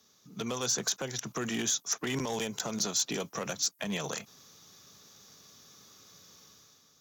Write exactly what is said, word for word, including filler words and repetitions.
The mill is expected to produce three million tons of steel products annually.